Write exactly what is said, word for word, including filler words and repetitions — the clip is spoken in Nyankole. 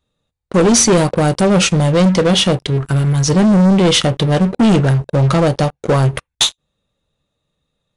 Polisi yakwata abashuma b'ente bashatu abamazire emirundi eshatu barikwiba konka batakukwatwa.